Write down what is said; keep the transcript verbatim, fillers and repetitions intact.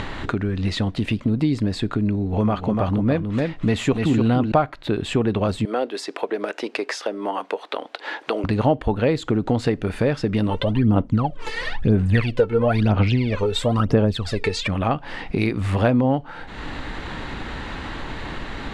que le, les scientifiques nous disent, mais ce que nous remarquons par nous-mêmes, nous mais surtout, surtout l'impact sur les droits humains de ces problématiques extrêmement importantes. Donc des grands progrès, ce que le Conseil peut faire, c'est bien entendu maintenant euh, véritablement élargir son intérêt sur ces questions-là et vraiment